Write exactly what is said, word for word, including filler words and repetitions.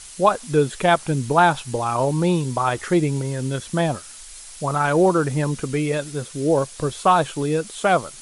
What does Captain Blastblow mean by treating me in this manner, when I ordered him to be at this wharf precisely at seven?